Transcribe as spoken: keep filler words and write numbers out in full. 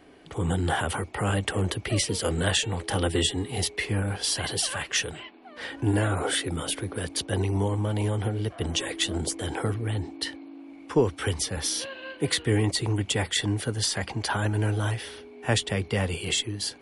Woman have her pride torn to pieces on national television is pure satisfaction. Now she must regret spending more money on her lip injections than her rent. Poor princess, experiencing rejection for the second time in her life. Hashtag daddy issues.